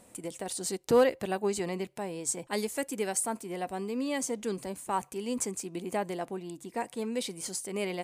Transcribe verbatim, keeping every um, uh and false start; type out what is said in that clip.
del terzo settore per la coesione del paese. Agli effetti devastanti della pandemia si è aggiunta infatti l'insensibilità della politica che invece di sostenere le